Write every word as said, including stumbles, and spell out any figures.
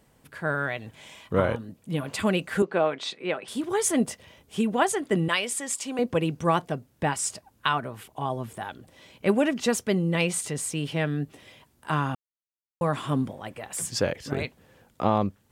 Kerr and right. um, you know Tony Kukoc. You know he wasn't he wasn't the nicest teammate, but he brought the best out of all of them. It would have just been nice to see him uh, more humble, I guess. Exactly. Right. Um,